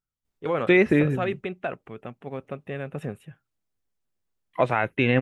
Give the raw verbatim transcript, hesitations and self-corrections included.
Y bueno, Sí, sí, sa- sí. sabéis pintar, pues tampoco es tan- tiene tanta ciencia. O sea, tiene